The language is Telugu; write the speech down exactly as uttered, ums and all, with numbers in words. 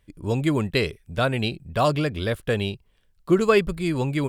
వంగి ఉంటే దానిని డాగ్లెగ్ లెఫ్ట్ అని, కుడివైపుకి వంగి